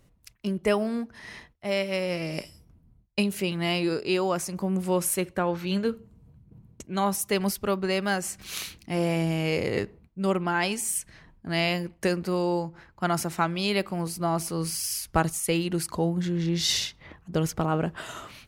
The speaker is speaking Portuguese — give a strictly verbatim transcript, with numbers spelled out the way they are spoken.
Então, é... enfim, né? Eu, eu, assim como você que tá ouvindo, nós temos problemas é, normais, né? Tanto com a nossa família, com os nossos parceiros, cônjuges, adoro essa palavra,